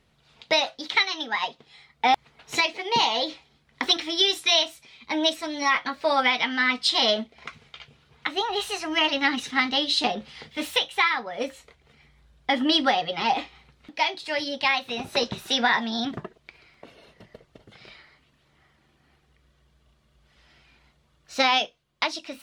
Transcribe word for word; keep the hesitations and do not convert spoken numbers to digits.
but you can anyway. Uh, so for me, I think if I use this and this on like my forehead and my chin, I think this is a really nice foundation. For six hours of me wearing it, I'm going to draw you guys in so you can see what I mean. So, as you can